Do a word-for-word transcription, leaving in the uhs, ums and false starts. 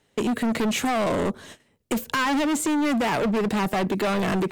that you can control. If I had a senior, that would be the path I'd be going on, because